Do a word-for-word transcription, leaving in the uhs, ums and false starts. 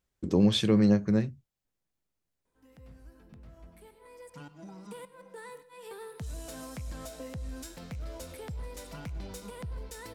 と面白みなくない？